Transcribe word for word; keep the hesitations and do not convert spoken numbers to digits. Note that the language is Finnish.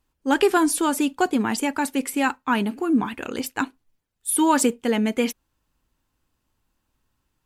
Lakifans suosii kotimaisia kasviksia aina kuin mahdollista. Suosittelemme testata